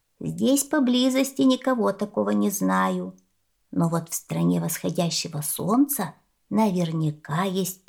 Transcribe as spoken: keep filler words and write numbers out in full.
Здесь поблизости никого такого не знаю. Но вот в стране восходящего солнца наверняка есть